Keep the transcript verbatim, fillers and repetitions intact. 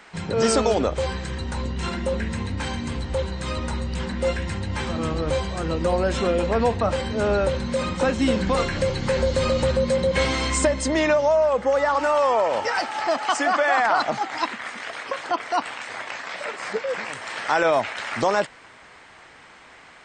dix secondes. Euh, oh non, non, là, je vois vraiment pas. Euh, Vas-y. Bon. sept mille euros pour Yarno. Super. Alors, dans la...